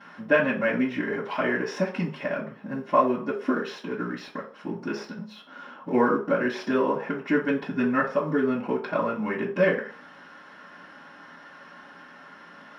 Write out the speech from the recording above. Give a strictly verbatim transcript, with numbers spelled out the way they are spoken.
Then at my leisure have hired a second cab, and followed the first at a respectful distance; or, better still, have driven to the Northumberland Hotel and waited there.